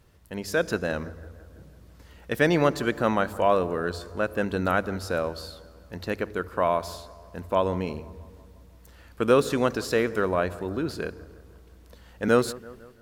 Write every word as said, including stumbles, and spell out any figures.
And he said to them, "If any want to become my followers, let them deny themselves and take up their cross and follow me. For those who want to save their life will lose it, and those